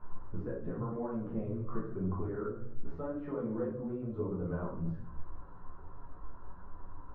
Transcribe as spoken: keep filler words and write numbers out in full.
The September morning came, crisp and clear, the sun showing red gleams over the mountains.